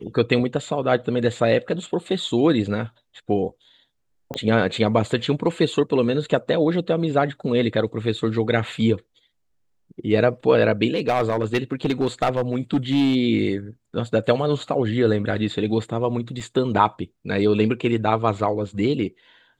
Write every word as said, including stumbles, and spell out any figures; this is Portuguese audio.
O que eu tenho muita saudade também dessa época é dos professores, né? Tipo, tinha, tinha bastante, tinha um professor, pelo menos, que até hoje eu tenho amizade com ele, que era o professor de geografia. E era, pô, era bem legal as aulas dele, porque ele gostava muito de. Nossa, dá até uma nostalgia lembrar disso. Ele gostava muito de stand-up, né? Eu lembro que ele dava as aulas dele.